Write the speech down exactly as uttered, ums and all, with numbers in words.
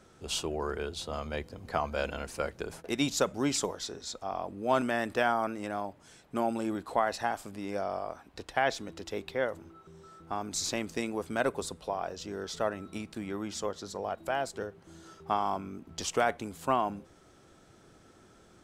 the S O R is, uh, make them combat ineffective. It eats up resources. Uh, one man down, you know, normally requires half of the uh, detachment to take care of them. Um, it's the same thing with medical supplies. You're starting to eat through your resources a lot faster, um, distracting from